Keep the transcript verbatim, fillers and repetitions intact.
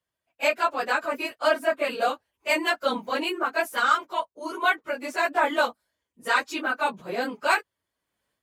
एका पदाखातीर अर्ज केल्लो तेन्ना कंपनीन म्हाका सामको उर्मट प्रतिसाद धाडलो, जाची म्हाका भयंकर